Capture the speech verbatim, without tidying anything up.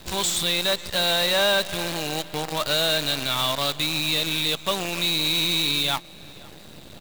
فصلت آياته قرآنا عربيا لقوم يعلمون